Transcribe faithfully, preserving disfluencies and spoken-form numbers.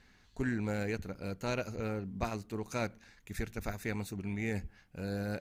كل ما يطرأ طارئ بعض الطرقات كيف يرتفع فيها منسوب المياه